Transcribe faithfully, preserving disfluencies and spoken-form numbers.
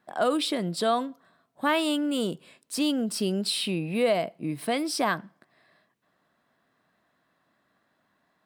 Ocean 中，欢迎你尽情取悦与分享。